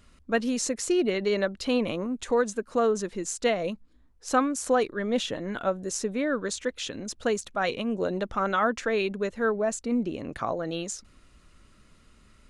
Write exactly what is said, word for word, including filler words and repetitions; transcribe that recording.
But he succeeded in obtaining, towards the close of his stay, some slight remission of the severe restrictions placed by England upon our trade with her West Indian colonies.